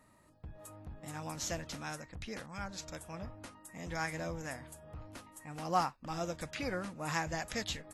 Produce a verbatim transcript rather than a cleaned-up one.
and I want to send it to my other computer. Well, I'll just click on it and drag it over there. And voila, my other computer will have that picture.